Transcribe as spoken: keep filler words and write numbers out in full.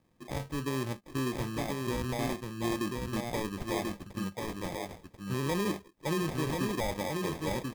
After they have proven that identities and the identity are decided to be part of the Let me, let me just repeat that. Let me just repeat